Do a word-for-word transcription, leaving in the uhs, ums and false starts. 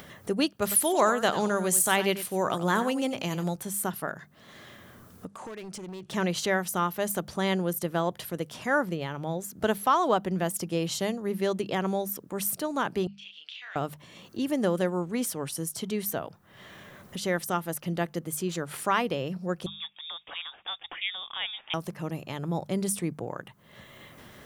The week before, the owner was cited for allowing an animal to suffer. According to the Meade County Sheriff's Office, a plan was developed for the care of the animals, but a follow-up investigation revealed the animals were still not being taken care of, even though there were resources to do so. The Sheriff's Office conducted the seizure Friday, working with the South Dakota Animal Industry Board.